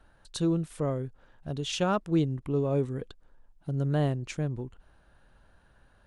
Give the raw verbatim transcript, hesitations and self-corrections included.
to and fro, and a sharp wind blew over it, and the man trembled.